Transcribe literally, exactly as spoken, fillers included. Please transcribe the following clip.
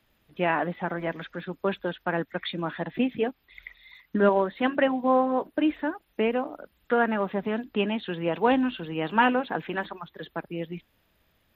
ya desarrollar los presupuestos para el próximo ejercicio. Luego siempre hubo prisa, pero toda negociación tiene sus días buenos, sus días malos. Al final somos tres partidos distintos